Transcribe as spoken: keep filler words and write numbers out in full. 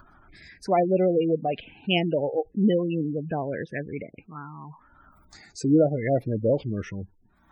So I literally would like handle millions of dollars every day. Wow. So you like a guy from the Bell commercial.